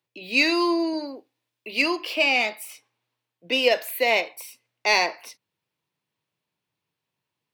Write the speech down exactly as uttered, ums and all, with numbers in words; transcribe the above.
you you can't be upset at